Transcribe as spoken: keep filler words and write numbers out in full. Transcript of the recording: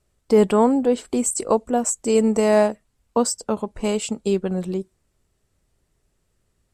Der Don durchfließt die Oblast, die in der osteuropäischen Ebene liegt.